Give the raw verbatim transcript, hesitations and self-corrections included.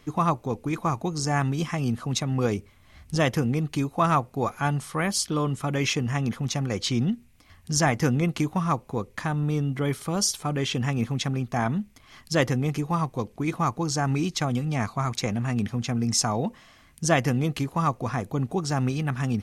khoa học của Quỹ Khoa học Quốc gia Mỹ hai nghìn không trăm mười, Giải thưởng nghiên cứu khoa học của Alfred Sloan Foundation hai nghìn không trăm lẻ chín, Giải thưởng nghiên cứu khoa học của Camille Dreyfus Foundation hai nghìn không trăm lẻ tám, Giải thưởng nghiên cứu khoa học của Quỹ Khoa học Quốc gia Mỹ cho những nhà khoa học trẻ năm hai nghìn không trăm lẻ sáu, Giải thưởng nghiên cứu khoa học của Hải quân Quốc gia Mỹ năm hai nghìn